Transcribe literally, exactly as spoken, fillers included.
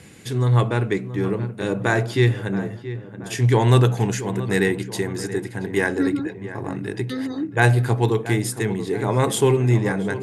Şundan haber bekliyorum. Ee, belki hani çünkü onunla da konuşmadık nereye gideceğimizi dedik hani bir Hı yerlere hı. gidelim falan Hı dedik. hı. Belki Kapadokya istemeyecek ama sorun değil yani ben